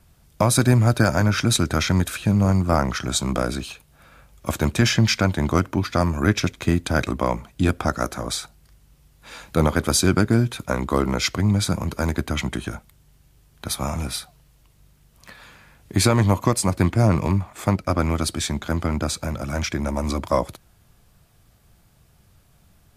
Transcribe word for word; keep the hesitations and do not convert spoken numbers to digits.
Außerdem hatte er eine Schlüsseltasche mit vier neuen Wagenschlüsseln bei sich. Auf dem Tischchen stand in Goldbuchstaben Richard K. Teitelbaum, Ihr Packardhaus. Dann noch etwas Silbergeld, ein goldenes Springmesser und einige Taschentücher. Das war alles. Ich sah mich noch kurz nach den Perlen um, fand aber nur das bisschen Krempeln, das ein alleinstehender Mann so braucht.